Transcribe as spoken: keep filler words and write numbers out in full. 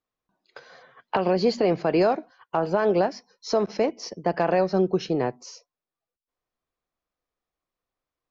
Al registre inferior, els angles són fets de carreus encoixinats.